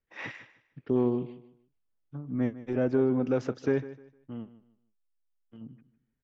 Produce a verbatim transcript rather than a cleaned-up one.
तो मेरा जो मतलब सबसे हम्म, हम्म,